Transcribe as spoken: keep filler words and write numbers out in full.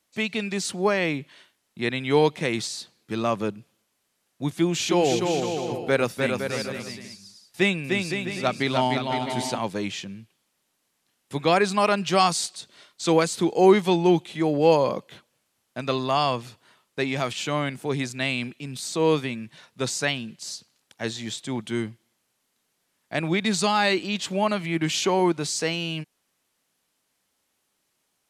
speak in this way. Yet in your case, beloved, we feel sure, sure of better things, better things, things, things, things that belong, that belong to salvation. For God is not unjust so as to overlook your work and the love that you have shown for His name in serving the saints as you still do. And we desire each one of you to show the same